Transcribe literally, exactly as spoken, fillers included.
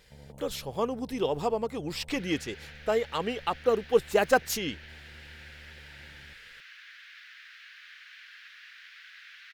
আপনার সহানুভূতির অভাব আমাকে উস্কে দিয়েছে, তাই আমি আপনার উপর চেঁচাচ্ছি।